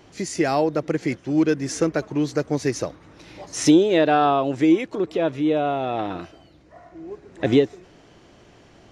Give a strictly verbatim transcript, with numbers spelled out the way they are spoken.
Oficial da Prefeitura de Santa Cruz da Conceição. Sim, era um veículo que havia... havia